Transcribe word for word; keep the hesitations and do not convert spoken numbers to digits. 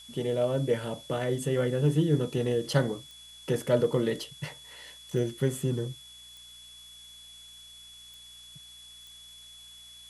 tiene la bandeja paisa y vainas así, y uno tiene changua, que es caldo con leche. Entonces, pues sí, ¿no?